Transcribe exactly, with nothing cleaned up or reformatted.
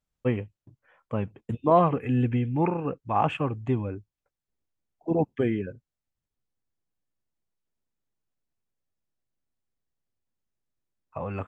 طيب. طيب النهر اللي بيمر بعشر دول أوروبية. هقول لك